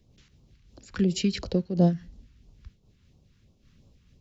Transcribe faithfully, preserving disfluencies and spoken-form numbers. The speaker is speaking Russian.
включить кто куда